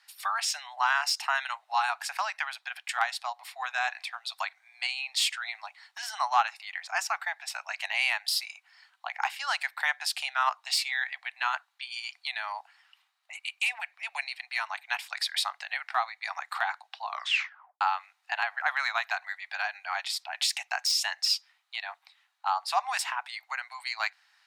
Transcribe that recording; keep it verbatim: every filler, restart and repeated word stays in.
first and last time in a while, because I felt like there was a bit of a dry spell before that in terms of, like, mainstream, like, this is in a lot of theaters. I saw Krampus at, like, an A M C. Like, I feel like if Krampus came out this year, it would not be, you know, it, it would it wouldn't even be on, like, Netflix or something. It would probably be on, like, Crackle Plus. Um, and I, I really like that movie, but I don't know, I just I just get that sense, you know. Um, so I'm always happy when a movie, like,